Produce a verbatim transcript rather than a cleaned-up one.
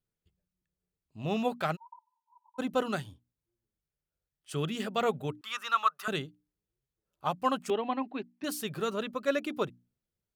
ମୁଁ ମୋ କାନ କରିପାରୁ ନାହିଁ! ଚୋରି ହେବାର ଗୋଟିଏ ଦିନ ମଧ୍ୟରେ ଆପଣ ଚୋରମାନଙ୍କୁ ଏତେ ଶୀଘ୍ର ଧରିପକାଇଲେ କିପରି?